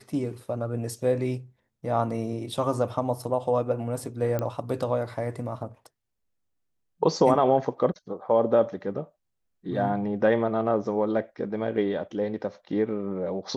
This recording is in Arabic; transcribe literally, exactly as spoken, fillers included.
كتير. فأنا بالنسبة لي يعني شخص زي محمد صلاح هو هيبقى المناسب ليا لو حبيت أغير حياتي مع حد. بص، هو انا انت. عموما فكرت في الحوار ده قبل كده. مم. يعني دايما انا زي ما بقول لك دماغي هتلاقيني تفكير، وخصوصا